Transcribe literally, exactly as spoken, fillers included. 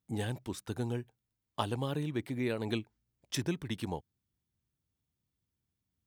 ഞാൻ പുസ്തകങ്ങൾ അലമാരയിൽ വെക്കുകയാണെങ്കിൽ ചിതൽ പിടിക്കുമോ?